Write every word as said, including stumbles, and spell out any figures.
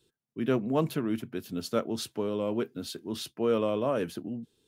We don't want a root of bitterness. That will spoil our witness. It will spoil our lives. It will